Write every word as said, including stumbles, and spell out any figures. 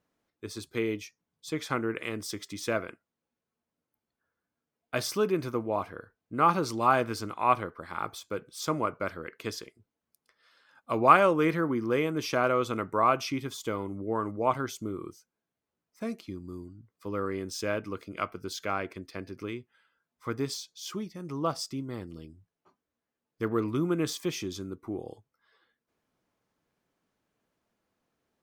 This is page six hundred sixty-seven. I slid into the water, not as lithe as an otter perhaps, but somewhat better at kissing. A while later we lay in the shadows on a broad sheet of stone worn water-smooth. "Thank you, moon," Valerian said, looking up at the sky contentedly, "for this sweet and lusty manling." There were luminous fishes in the pool.